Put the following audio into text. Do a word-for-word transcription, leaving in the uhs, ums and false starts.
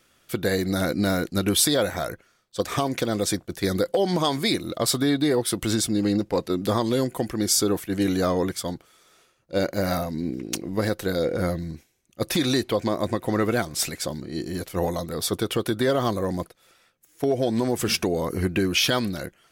för dig när, när, när du ser det här. Så att han kan ändra sitt beteende om han vill. Alltså det är det också, precis som ni var inne på, att det, det handlar ju om kompromisser och frivilliga och liksom eh, eh, vad heter det eh, tillit och att man, att man kommer överens liksom, i, i ett förhållande. Så att jag tror att det är det det handlar om, att få honom att förstå hur du känner.